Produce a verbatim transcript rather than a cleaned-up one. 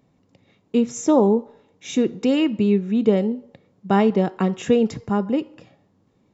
If so should they be ridden by the untrained public